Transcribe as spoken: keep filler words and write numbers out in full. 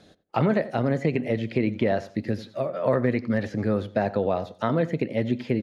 I'm gonna I'm gonna take an educated guess because Ar Ayurvedic medicine goes back a while. So I'm gonna take an educated